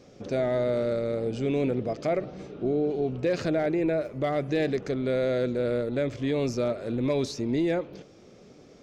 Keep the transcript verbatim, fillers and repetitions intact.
تاع جنون البقر، وبداخل علينا بعد ذلك الانفلونزا الموسميه.